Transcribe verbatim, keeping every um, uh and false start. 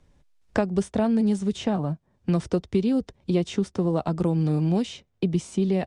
Как бы странно ни звучало, но в тот период я чувствовала огромную мощь и бессилие